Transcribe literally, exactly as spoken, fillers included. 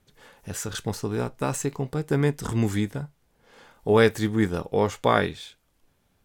essa responsabilidade está a ser completamente removida ou é atribuída aos pais